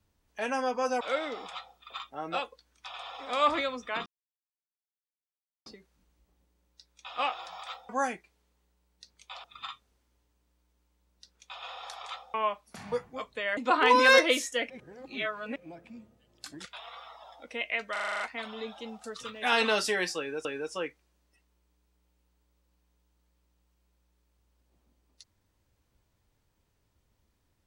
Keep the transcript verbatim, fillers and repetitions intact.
And I'm about to. Oh. Um, oh. Oh, he almost got you. Oh. Break. Oh, what, what? Up there, behind what? the other haystack. Aaron. Lucky. Okay, Abraham Lincoln impersonator. I know, seriously, that's like that's like.